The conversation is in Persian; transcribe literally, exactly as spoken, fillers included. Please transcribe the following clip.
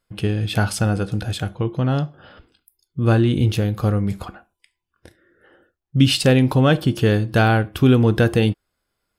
که شخصا ازتون تشکر کنم، ولی اینجا این کارو میکنم. بیشترین کمکی که در طول مدت این